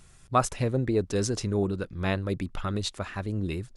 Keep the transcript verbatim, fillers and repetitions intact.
Must heaven be a desert in order that man may be punished for having lived?